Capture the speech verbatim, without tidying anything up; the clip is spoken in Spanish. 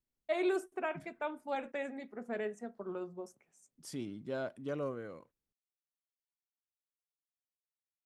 E ilustrar qué tan fuerte es mi preferencia por los bosques. Sí, ya, ya lo veo.